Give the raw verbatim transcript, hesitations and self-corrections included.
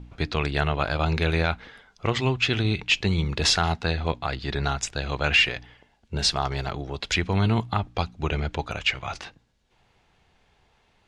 kapitoly Janova evangelia rozloučili čtením desátého a jedenáctého verše. Dnes vám je na úvod připomenu a pak budeme pokračovat.